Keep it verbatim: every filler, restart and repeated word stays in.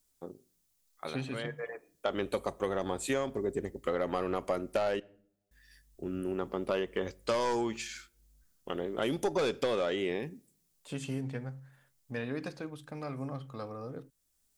a Sí, las sí, sí. redes. También tocas programación porque tienes que programar una pantalla, un- una pantalla que es touch. Bueno, hay hay un poco de todo ahí, ¿eh? Sí, sí, entiendo. Mira, yo ahorita estoy buscando algunos colaboradores.